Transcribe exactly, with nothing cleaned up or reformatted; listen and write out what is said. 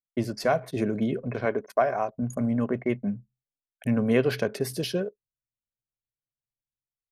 Die Sozialpsychologie unterscheidet zwei Arten von Minoritäten: eine numerisch-statistische